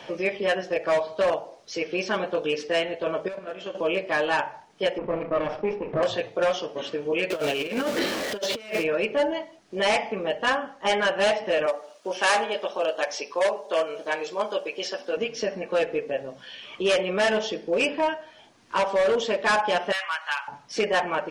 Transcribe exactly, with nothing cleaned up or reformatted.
του δύο χιλιάδες δεκαοκτώ ψηφίσαμε τον Κλειστένη, τον οποίο γνωρίζω πολύ καλά, γιατί τον υπερασπίστηκα ως εκπρόσωπο στη Βουλή των Ελλήνων. Το σχέδιο ήταν να έρθει μετά ένα δεύτερο που θα άνοιγε το χωροταξικό των οργανισμών τοπικής αυτοδιοίκησης σε εθνικό επίπεδο. Η ενημέρωση που είχα αφορούσε κάποια θέματα συνταγματικά.